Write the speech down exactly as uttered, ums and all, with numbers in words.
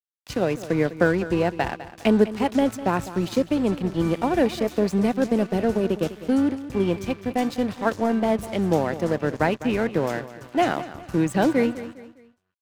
choice for your furry B F F. And with PetMed's fast free shipping and convenient auto ship, there's never been a better way to get food, flea and tick prevention, heartworm meds, and more delivered right to your door. Now, who's hungry?